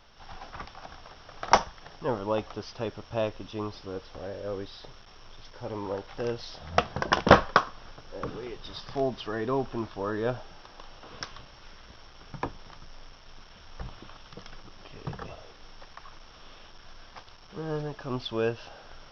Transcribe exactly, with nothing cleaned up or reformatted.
Never liked this type of packaging, so that's why I always just cut them like this. That way it just folds right open for you. Okay. And it comes with